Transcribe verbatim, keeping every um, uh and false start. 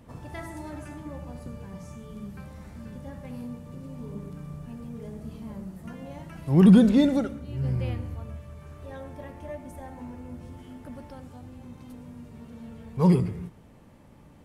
Kita semua di sini mau konsultasi. Kita pengen ini, pengen ganti handphone ya. Oh, udah ganti handphone? Iya, ganti handphone. Yang kira-kira bisa memenuhi kebutuhan kami untuk. Oke, oke.